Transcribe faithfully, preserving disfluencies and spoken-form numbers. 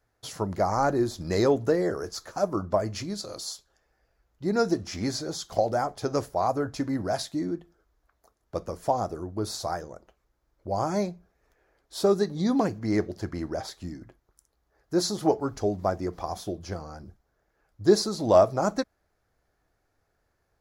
from God is nailed there. It's covered by Jesus. Do you know that Jesus called out to the Father to be rescued? But the Father was silent. Why? So that you might be able to be rescued. This is what we're told by the Apostle John. This is love, not that